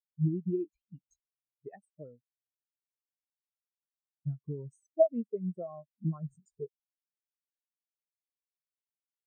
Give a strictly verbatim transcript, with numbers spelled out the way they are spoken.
radiate heat, the S-foil. Now, of course, what these things are licensed for.